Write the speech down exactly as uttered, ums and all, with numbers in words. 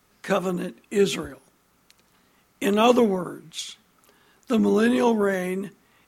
covenant Israel. In other words, the millennial reign